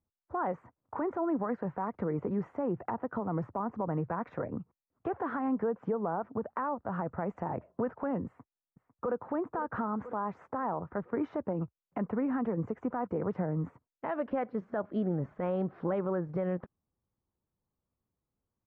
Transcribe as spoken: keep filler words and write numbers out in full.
Plus, Quince only works with factories that use safe, ethical, and responsible manufacturing. Get the high-end goods you'll love without the high price tag with Quince. Go to quince.com slash style for free shipping and three hundred sixty-five day returns. Ever catch yourself eating the same flavorless dinner